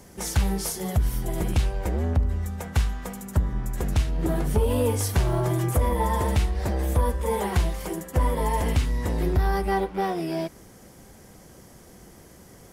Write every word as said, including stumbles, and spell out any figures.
My V is falling dead. I thought that I'd feel better, and now I got a bellyache.